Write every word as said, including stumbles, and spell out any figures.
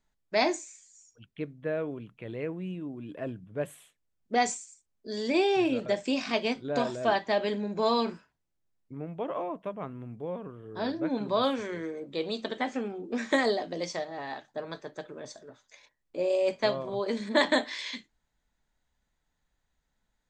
بس. والكبدة والكلاوي والقلب بس. بس ليه؟ ده لا، في حاجات لا، تحفة. لا. طب الممبار؟ الممبار، اه طبعا ممبار. اه باكله الممبار بس. جميل. طب انت عارف الم... لا بلاش. طالما انت بتاكله بلاش اعرف. إيه طب اه. و...